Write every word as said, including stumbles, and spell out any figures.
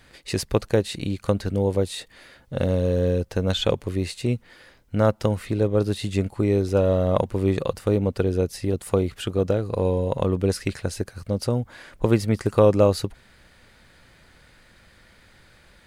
się spotkać i kontynuować te nasze opowieści. Na tą chwilę bardzo Ci dziękuję za opowieść o Twojej motoryzacji, o Twoich przygodach, o, o lubelskich klasykach nocą. Powiedz mi tylko dla osób,